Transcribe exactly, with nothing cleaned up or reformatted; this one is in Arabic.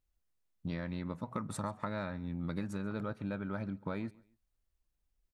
يعني بفكر بصراحة في حاجة، يعني المجال زي ده دلوقتي اللاب الواحد الكويس